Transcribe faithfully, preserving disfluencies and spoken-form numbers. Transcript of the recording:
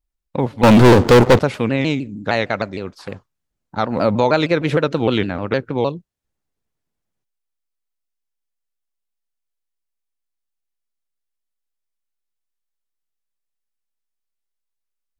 ও বন্ধু, তোর কথা শুনেই গায়ে কাটা দিয়ে উঠছে। আর বগালিকার বিষয়টা তো বললি না, ওটা একটু বল।